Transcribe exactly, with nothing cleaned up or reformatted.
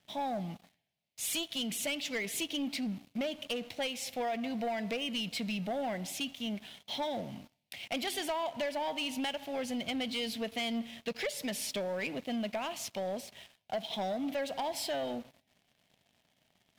home, seeking sanctuary, seeking to make a place for a newborn baby to be born, seeking home. And just as all there's all these metaphors and images within the Christmas story, within the Gospels of home, there's also